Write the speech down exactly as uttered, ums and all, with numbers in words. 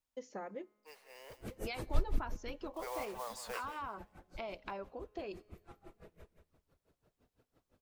sabe? Uhum. E aí quando eu passei, que eu contei. Ah, é, aí eu contei.